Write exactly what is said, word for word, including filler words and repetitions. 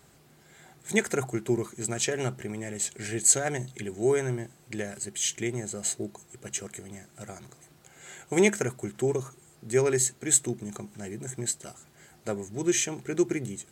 В некоторых культурах изначально применялись жрецами или воинами для запечатления заслуг и подчеркивания рангов. В некоторых культурах делались преступником на видных местах, дабы в будущем предупредить